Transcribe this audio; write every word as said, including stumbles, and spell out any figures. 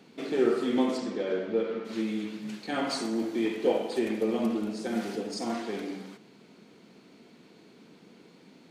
Clear a few months ago that the council would be adopting the London Standard on Cycling